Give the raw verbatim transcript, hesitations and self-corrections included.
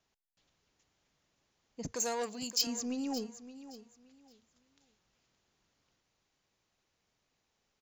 я сказала выйти из меню